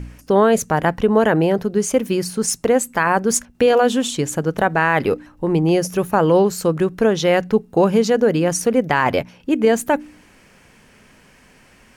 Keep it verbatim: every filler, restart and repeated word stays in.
para aprimoramento dos serviços prestados pela Justiça do Trabalho. O ministro falou sobre o projeto Corregedoria Solidária e destacou